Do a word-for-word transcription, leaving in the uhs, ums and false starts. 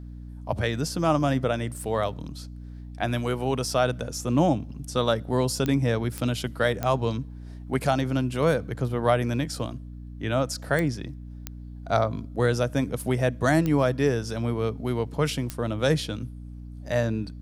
I'll pay you this amount of money, but I need four albums. And then we've all decided that's the norm. So like we're all sitting here, we finish a great album, we can't even enjoy it because we're writing the next one. You know, it's crazy. Um, whereas I think if we had brand new ideas and we were we were pushing for innovation, and